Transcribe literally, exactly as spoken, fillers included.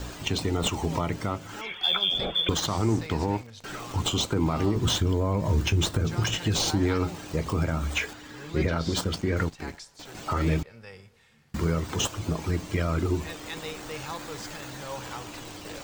vítězina suchopárka, dosáhnout toho, o co jste marně usiloval a o čem jste určitě snil jako hráč. Vyhrát mistrovství Evropy a ne bojovat postup na olympiádu.